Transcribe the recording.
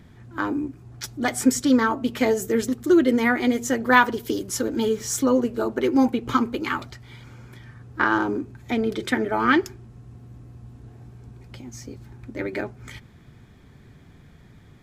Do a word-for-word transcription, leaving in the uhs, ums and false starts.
um, let some steam out because there's fluid in there and it's a gravity feed, so it may slowly go, but it won't be pumping out. Um, I need to turn it on. I can't see. There we go.